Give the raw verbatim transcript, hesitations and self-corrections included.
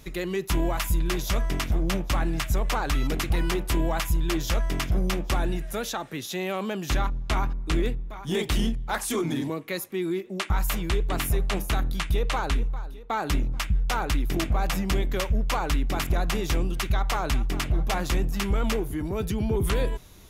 Te ke meto assis les gens pour pas ni temps parler. Moi te ke meto assis les gens pour pas ni temps chaper. Chien même j'apparais. Yen qui actionné. Moi qu'espérer ou assurer parce que comme ça qui ke parler. Parler. Parler. Faut pas dire moi que ou parler parce qu'il y a des gens nous te ka parler. Ou pas j'ai dit moi mauvais, moi dis mauvais.